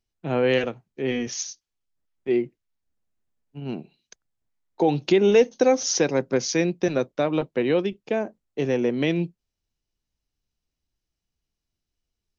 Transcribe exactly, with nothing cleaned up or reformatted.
A ver, este, mm, ¿con qué letras se representa en la tabla periódica el elemento